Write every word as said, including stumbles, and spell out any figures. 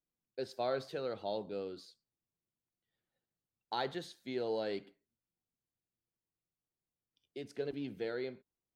as far as Taylor Hall goes, I just feel like it's going to be very